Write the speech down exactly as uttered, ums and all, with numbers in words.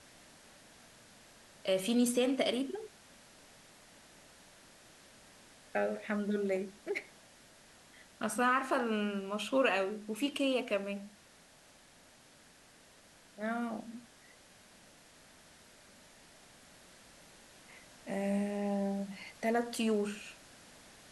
آه، في نيسان تقريبا. اه الحمد لله. اصلا عارفة المشهور قوي، وفي كيا كمان. اه. آه، تلات طيور.